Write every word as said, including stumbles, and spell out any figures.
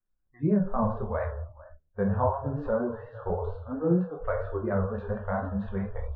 If he had passed away, then Hoffmann saddled his horse and rode to the place where the ogress had found him sleeping.